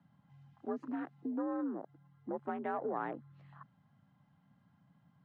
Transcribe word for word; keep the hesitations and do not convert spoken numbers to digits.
was not normal. We'll find out why.